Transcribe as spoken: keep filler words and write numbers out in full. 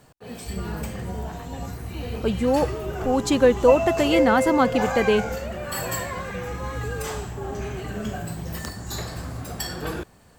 ஐயோ, பூச்சிகள் தோட்டத்தையே நாசமாக்கி விட்டதே.